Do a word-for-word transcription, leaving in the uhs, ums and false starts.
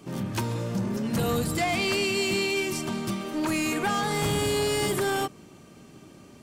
Those days